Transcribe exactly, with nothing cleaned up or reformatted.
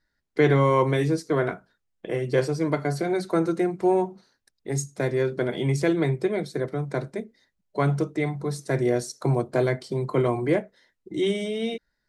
Pero me dices que, bueno, eh, ya estás en vacaciones, ¿cuánto tiempo estarías? Bueno, inicialmente me gustaría preguntarte, ¿cuánto tiempo estarías como tal aquí en Colombia?